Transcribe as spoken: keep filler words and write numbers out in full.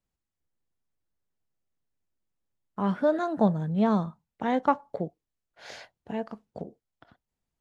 아, 흔한 건 아니야. 빨갛고, 빨갛고.